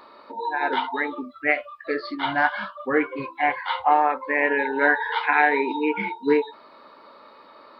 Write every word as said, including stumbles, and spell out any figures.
How to bring it back, cause she's not working at all. Better learn how to hit with